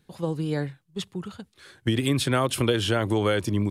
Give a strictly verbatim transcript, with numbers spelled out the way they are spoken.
toch wel weer bespoedigen. Wie de ins en outs van deze zaak wil weten, die moet